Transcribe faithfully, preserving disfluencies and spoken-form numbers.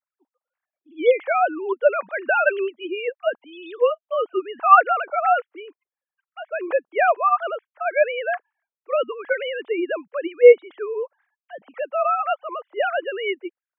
एषा नूतनभण्डारनीतिः अतीव असुविधाजनका अस्ति। असङ्गत्या वाहनस्थगनेन प्रदूषणेन च इदं परिवेशेषु अधिकतरा समस्या जनयति।